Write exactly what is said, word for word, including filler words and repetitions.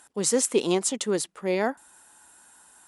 Was this the answer to his prayer?